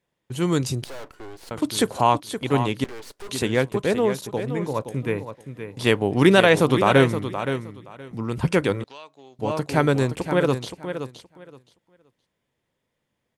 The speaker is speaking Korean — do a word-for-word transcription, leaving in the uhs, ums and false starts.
요즘은 진짜 그 스포츠 과학 이런 얘기를 스포츠 얘기할 때 빼놓을 수가 없는 것 같은데 이제 뭐 우리나라에서도 나름 물론 학격 연구하고 뭐 어떻게 하면은 조금이라도 조금이라도